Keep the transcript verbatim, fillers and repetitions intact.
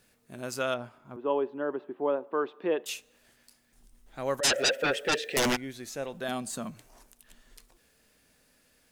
And as uh, I was always nervous before that first pitch, however, after that first pitch came, we usually settled down some.